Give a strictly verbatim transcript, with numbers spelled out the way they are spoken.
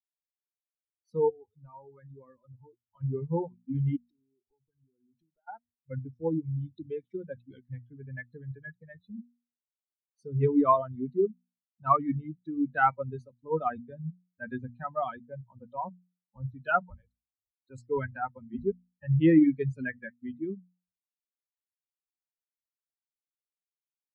So now when you are on ho- on your home, you need to open your YouTube app, but before you need to make sure that you are connected with an active internet connection. So here we are on YouTube. Now you need to tap on this upload icon, that is a camera icon on the top. Once you tap on it, just go and tap on video, and here you can select that video.